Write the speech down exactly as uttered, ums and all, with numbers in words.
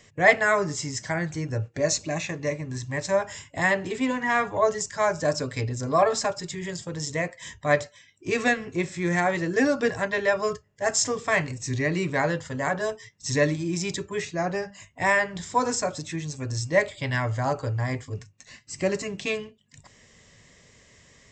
Right now, this is currently the best splasher deck in this meta, and if you don't have all these cards, that's okay. There's a lot of substitutions for this deck, but even if you have it a little bit under-leveled, that's still fine. It's really valid for ladder, it's really easy to push ladder, and for the substitutions for this deck, you can have Valk or Knight with Skeleton King,